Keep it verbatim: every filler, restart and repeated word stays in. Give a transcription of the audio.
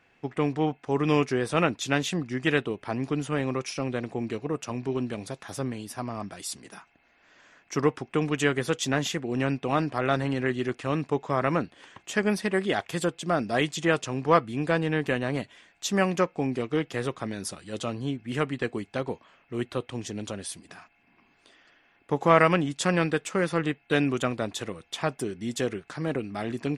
북동부 보르노주에서는 지난 십육일에도 반군 소행으로 추정되는 공격으로 정부군 병사 다섯 명이 사망한 바 있습니다. 주로 북동부 지역에서 지난 십오 년 동안 반란 행위를 일으켜온 보코하람은 최근 세력이 약해졌지만 나이지리아 정부와 민간인을 겨냥해 치명적 공격을 계속하면서 여전히 위협이 되고 있다고 로이터 통신은 전했습니다. 보코하람은 이천 년대 초에 설립된 무장단체로 차드, 니제르, 카메룬, 말리 등